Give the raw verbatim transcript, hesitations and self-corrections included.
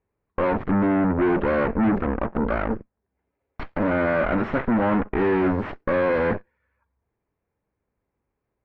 of the moon would uh, move them up and down. Uh, and the second one is uh,